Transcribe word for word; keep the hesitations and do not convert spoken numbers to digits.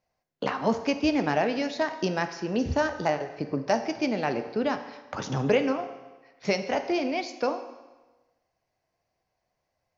La voz que tiene maravillosa y maximiza la dificultad que tiene la lectura. Pues no, hombre, no. Céntrate en esto.